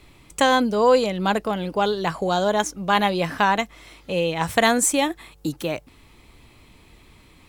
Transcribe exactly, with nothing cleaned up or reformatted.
está dando hoy, el marco en el cual las jugadoras van a viajar eh, a Francia y que